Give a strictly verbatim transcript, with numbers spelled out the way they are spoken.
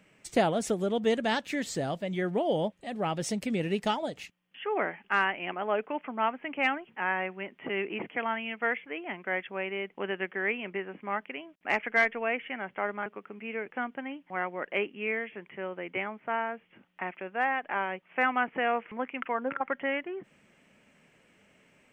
Tell us a little bit about yourself and your role at Robeson Community College. Sure. I am a local from Robeson County. I went to East Carolina University and graduated with a degree in business marketing. After graduation, I started my local computer company where I worked eight years until they downsized. After that, I found myself looking for new opportunities.